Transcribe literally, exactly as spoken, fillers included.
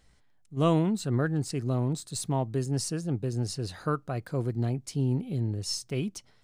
Loans, emergency loans to small businesses and businesses hurt by COVID nineteen in the state.